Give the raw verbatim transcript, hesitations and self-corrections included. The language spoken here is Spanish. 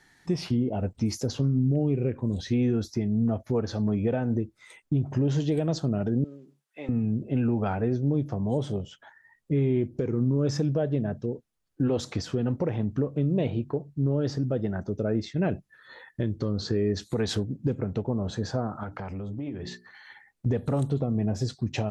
Sí, artistas son muy reconocidos, tienen una fuerza muy grande, incluso llegan a sonar en, en- en lugares muy famosos. Eh, pero no es el vallenato, los que suenan, por ejemplo, en México, no es el vallenato tradicional. Entonces, por eso de pronto conoces a, a Carlos Vives. De pronto también has escuchado